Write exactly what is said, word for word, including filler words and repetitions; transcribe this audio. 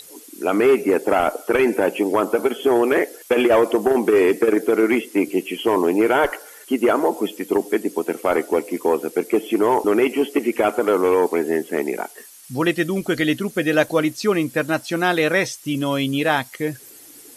la media tra trenta e cinquanta persone. Per le autobombe e per i terroristi che ci sono in Iraq, chiediamo a queste truppe di poter fare qualche cosa, perché sennò non è giustificata la loro presenza in Iraq. Volete dunque che le truppe della coalizione internazionale restino in Iraq?